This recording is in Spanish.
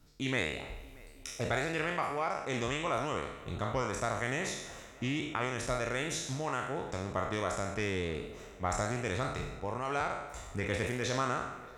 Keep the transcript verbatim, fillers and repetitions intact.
y media. El Paris Saint-Germain va a jugar el domingo a las nueve en campo del Stade Rennais y hay un Stade de Reims Mónaco, también un partido bastante, bastante interesante. Por no hablar de que este fin de semana